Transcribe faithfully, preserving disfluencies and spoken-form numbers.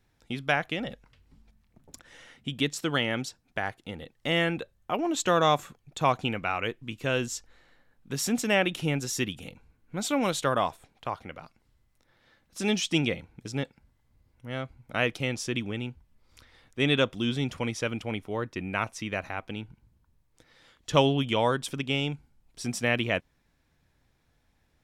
He's back in it. He gets the Rams back in it. And I want to start off talking about it because the Cincinnati-Kansas City game, that's what I want to start off talking about. It's an interesting game, isn't it? Yeah, I had Kansas City winning. They ended up losing twenty-seven twenty-four. Did not see that happening. Total yards for the game, Cincinnati had